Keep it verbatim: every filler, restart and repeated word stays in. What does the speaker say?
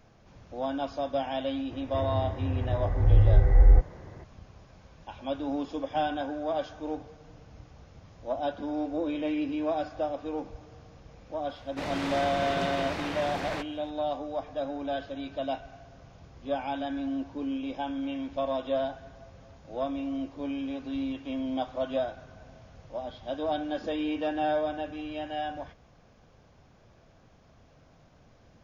ونصب عليه براهين وحججا. أحمده سبحانه وأشكره وأتوب إليه وأستغفره، وأشهد أن لا إله إلا الله وحده لا شريك له، جعل من كل هم فرجا ومن كل ضيق مخرجا. وأشهد أن سيدنا ونبينا محمد